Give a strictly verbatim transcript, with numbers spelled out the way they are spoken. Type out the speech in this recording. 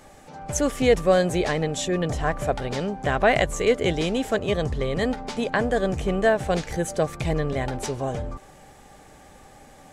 Zu viert wollen sie einen schönen Tag verbringen. Dabei erzählt Eleni von ihren Plänen, die anderen Kinder von Christoph kennenlernen zu wollen.